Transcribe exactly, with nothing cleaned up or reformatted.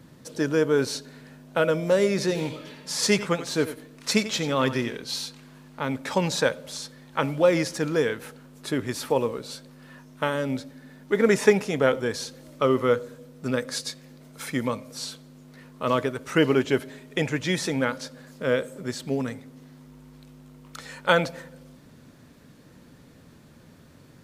delivers an amazing sequence of teaching ideas and concepts and ways to live to his followers. And we're going to be thinking about this over the next few months. And I get the privilege of introducing that uh, this morning. And